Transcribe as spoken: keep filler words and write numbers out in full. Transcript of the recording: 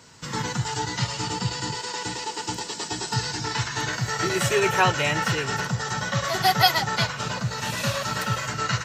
You see the cow dancing.